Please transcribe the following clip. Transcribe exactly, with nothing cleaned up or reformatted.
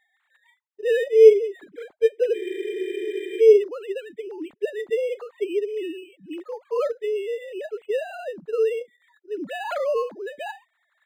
Válidamente tengo mis planes de conseguir mil, mil confort de la sociedad dentro de, de un carro, una casa.